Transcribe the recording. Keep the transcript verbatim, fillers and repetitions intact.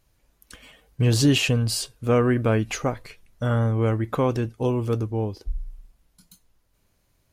Musicians vary by track and were recorded all over the world.